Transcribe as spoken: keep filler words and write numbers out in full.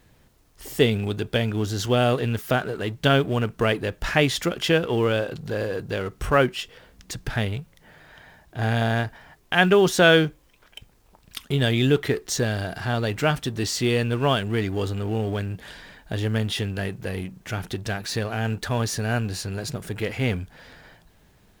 thing with the Bengals as well, in the fact that they don't want to break their pay structure or uh, their their approach to paying. Uh, and also, you know, you look at uh, how they drafted this year, and the writing really was on the wall when, as you mentioned, they, they drafted Dax Hill and Tyson Anderson. Let's not forget him.